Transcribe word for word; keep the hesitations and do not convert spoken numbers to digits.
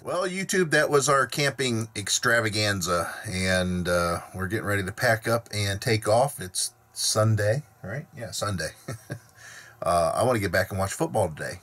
Well, YouTube, that was our camping extravaganza, and uh, we're getting ready to pack up and take off. It's Sunday, right? Yeah, Sunday. uh, I want to get back and watch football today.